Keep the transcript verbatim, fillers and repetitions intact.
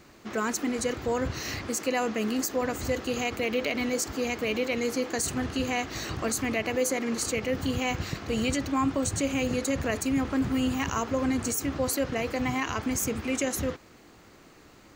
Branch manager, core, इसके अलावा banking support officer की है, क्रेडिट एनालिस्ट की है, क्रेडिट एनालिस्ट कस्टमर की है और इसमें डेटाबेस एडमिनिस्ट्रेटर की है। तो ये जो तमाम पोस्टें हैं ये जो है कराची में ओपन हुई हैं। आप लोगों ने जिस भी पोस्ट पे अप्लाई करना है आपने सिंपली जो है